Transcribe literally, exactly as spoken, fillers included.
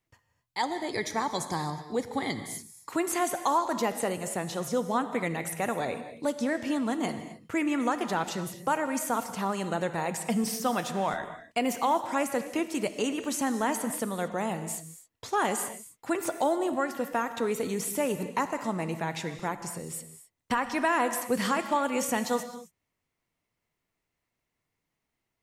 Elevate your travel style with Quince. Quince has all the jet-setting essentials you'll want for your next getaway, like European linen, premium luggage options, buttery soft Italian leather bags, and so much more. And is all priced at fifty to eighty percent less than similar brands. Plus, Quince only works with factories that use safe and ethical manufacturing practices. Pack your bags with high-quality essentials